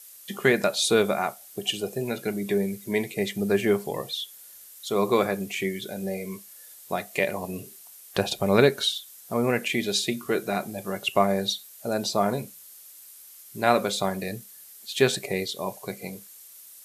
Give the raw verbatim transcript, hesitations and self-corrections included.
to create that server app, which is the thing that's going to be doing the communication with Azure for us. So I'll go ahead and choose a name like Get On Desktop Analytics, and we want to choose a secret that never expires, and then sign in. Now that we're signed in, it's just a case of clicking